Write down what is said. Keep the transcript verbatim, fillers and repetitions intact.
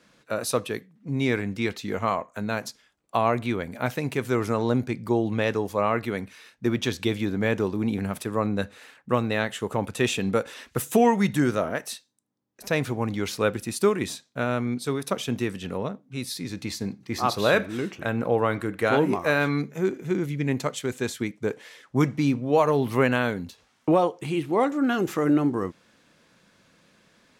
a subject near and dear to your heart, and that's arguing. I think if there was an Olympic gold medal for arguing, they would just give you the medal. They wouldn't even have to run the run the actual competition. But before we do that, it's time for one of your celebrity stories. Um, so we've touched on David Ginola. He's he's a decent decent Absolutely. celeb and all round good guy. Um, who who have you been in touch with this week that would be world renowned? Well, he's world renowned for a number of.